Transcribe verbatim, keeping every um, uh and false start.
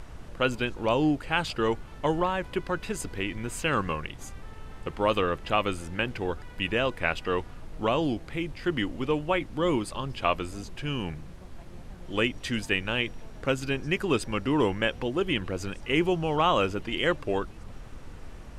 President Raul Castro arrived to participate in the ceremonies. The brother of Chávez's mentor, Fidel Castro, Raul paid tribute with a white rose on Chávez's tomb. Late Tuesday night, President Nicolas Maduro met Bolivian President Evo Morales at the airport